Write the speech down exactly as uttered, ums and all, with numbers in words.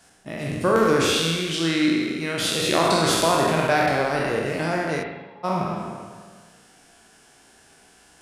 And further, she usually, you know, she, she often responded kind of back to what I did. Hey, how are you doing? Oh.